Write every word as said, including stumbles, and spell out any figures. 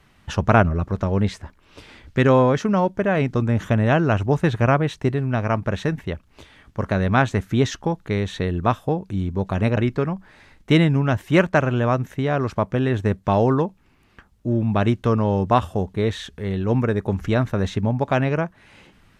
soprano, la protagonista. Pero es una ópera en donde en general las voces graves tienen una gran presencia, porque además de Fiesco, que es el bajo, y Boccanegra barítono, tienen una cierta relevancia los papeles de Paolo, un barítono bajo que es el hombre de confianza de Simón Boccanegra,